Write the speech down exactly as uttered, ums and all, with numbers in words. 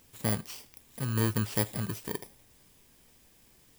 sense and move themselves understood.